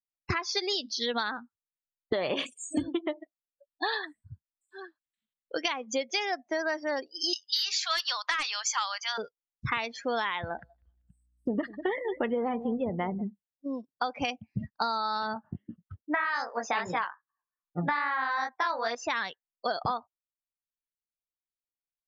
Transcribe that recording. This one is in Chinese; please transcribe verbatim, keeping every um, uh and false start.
它是荔枝吗？对。我感觉这个真的是一一说有大有小我就猜出来了。我觉得还挺简单的。嗯 OK 呃那我想想、嗯、那到我想我哦